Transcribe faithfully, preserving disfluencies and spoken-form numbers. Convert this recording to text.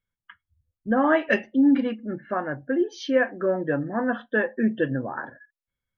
Nei it yngripen fan 'e polysje gong de mannichte útinoar.